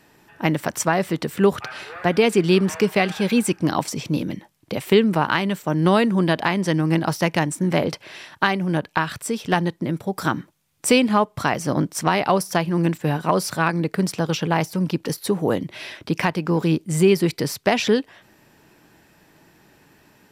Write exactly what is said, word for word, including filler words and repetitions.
Eine verzweifelte Flucht, bei der sie lebensgefährliche Risiken auf sich nehmen. Der Film war eine von neunhundert Einsendungen aus der ganzen Welt. hundertachtzig landeten im Programm. Zehn Hauptpreise und zwei Auszeichnungen für herausragende künstlerische Leistung gibt es zu holen. Die Kategorie Sehsüchte Special